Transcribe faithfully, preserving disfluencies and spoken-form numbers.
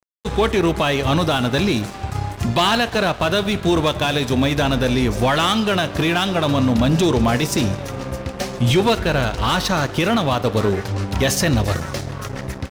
ಕೋಟಿ ರೂಪಾಯಿ ಅನುದಾನದಲ್ಲಿ ಬಾಲಕರ ಪದವಿ ಪೂರ್ವ ಕಾಲೇಜು ಮೈದಾನದಲ್ಲಿ ಒಳಾಂಗಣ ಕ್ರೀಡಾಂಗಣವನ್ನು ಮಂಜೂರು ಮಾಡಿಸಿ ಯುವಕರ ಆಶಾ ಕಿರಣವಾದವರು ಎಸ್ ಎನ್ ಅವರು.